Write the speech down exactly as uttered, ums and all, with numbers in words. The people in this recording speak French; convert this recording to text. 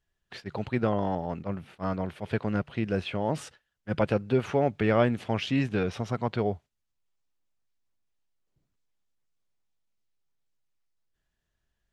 C'est compris dans, dans le, enfin, dans le forfait qu'on a pris de l'assurance. Mais à partir de deux fois, on payera une franchise de cent cinquante euros.